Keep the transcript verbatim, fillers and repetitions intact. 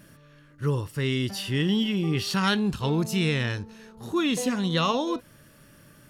若非群玉山头见，会向瑶。